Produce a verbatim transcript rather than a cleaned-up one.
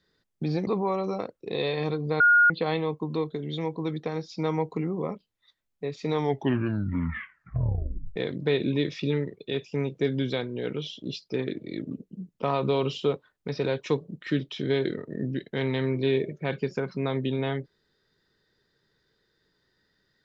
Bizim de bu arada e, herhalde ki aynı okulda okuyoruz. Bizim okulda bir tane sinema kulübü var. E, sinema kulübünde e, belli film etkinlikleri düzenliyoruz. İşte e, daha doğrusu mesela çok kült ve önemli, herkes tarafından bilinen